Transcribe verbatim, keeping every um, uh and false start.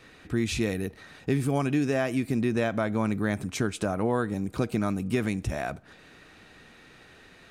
Appreciate it. If you want to do that, you can do that by going to grantham church dot org and clicking on the Giving tab.